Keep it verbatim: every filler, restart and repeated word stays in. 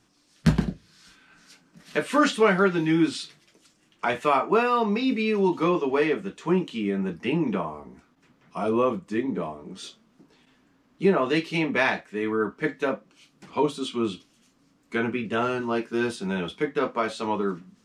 At first, when I heard the news, I thought, well, maybe it will go the way of the Twinkie and the Ding Dong. I love Ding Dongs. You know, they came back. They were picked up. Hostess was going to be done like this, and then it was picked up by some other